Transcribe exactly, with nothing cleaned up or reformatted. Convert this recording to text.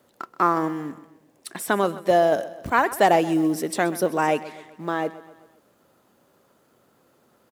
um, some of the products that I use in terms of like my